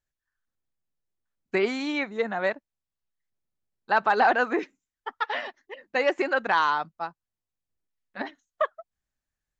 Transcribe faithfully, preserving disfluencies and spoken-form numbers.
Sí, bien, a ver. La palabra sí. Estoy haciendo trampa.